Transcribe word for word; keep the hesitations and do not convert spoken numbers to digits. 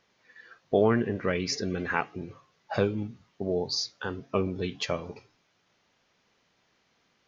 Born and raised in Manhattan, Holm was an only child.